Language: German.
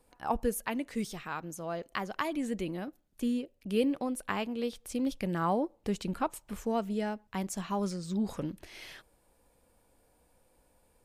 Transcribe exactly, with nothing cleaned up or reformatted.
ob es eine Küche haben soll. Also all diese Dinge, die gehen uns eigentlich ziemlich genau durch den Kopf, bevor wir ein Zuhause suchen.